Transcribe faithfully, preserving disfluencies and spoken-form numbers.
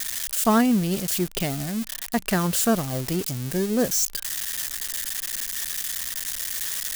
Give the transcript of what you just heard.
Find me, if you can, a Count Ferraldi in the list.